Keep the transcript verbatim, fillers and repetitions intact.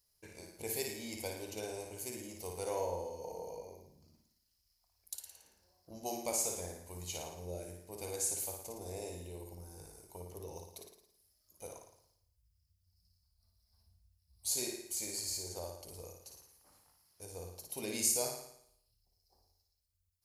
preferita, il mio genere preferito, però un buon passatempo, diciamo, dai, poteva essere fatto meglio come, come prodotto, però sì, sì, sì, sì, esatto, esatto, esatto. Tu l'hai vista?